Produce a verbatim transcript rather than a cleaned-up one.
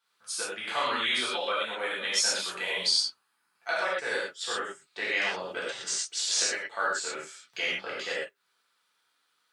to become reusable, but in a way that makes sense for games. I'd like to sort of dig in a little bit to the specific parts of Gameplay Kit.